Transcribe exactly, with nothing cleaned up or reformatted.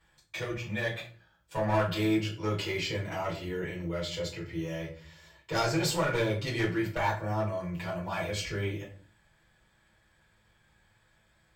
Coach Nick from our Gage location out here in Westchester, P A. Guys, I just wanted to give you a brief background on kind of my history